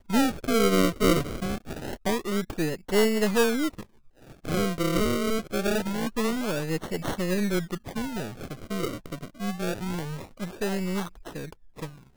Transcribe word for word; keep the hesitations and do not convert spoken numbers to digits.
It had surrendered the power of fear to the evil ends of very nature.